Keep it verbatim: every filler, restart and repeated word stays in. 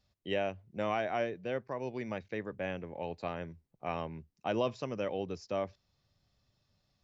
Yeah, no, I, I they're probably my favorite band of all time. Um, I love some of their older stuff.